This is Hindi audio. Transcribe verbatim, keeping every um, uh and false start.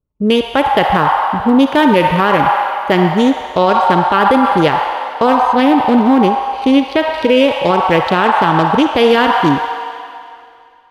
में पटकथा, भूमिका निर्धारण, संगीत और संपादन किया और स्वयं उन्होंने शीर्षक, श्रेय और प्रचार सामग्री तैयार की।